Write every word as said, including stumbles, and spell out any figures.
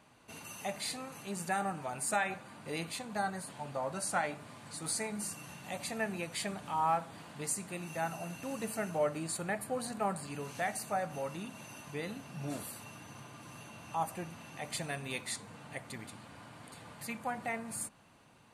Action is done on one side, reaction done is on the other side. So since action and reaction are basically done on two different bodies, so net force is not zero, that's why body will move after action and reaction activity. three point ten